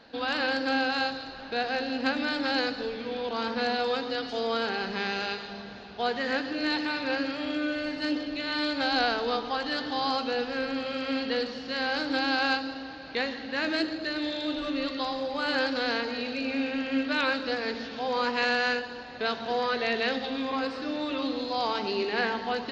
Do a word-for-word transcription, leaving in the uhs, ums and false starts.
فألهمها فجورها وتقواها قد أفلح من زكاها وقد خاب من دساها كذبت ثمود بطغواها إذ انبعث أشقاها فقال لهم رسول الله ناقة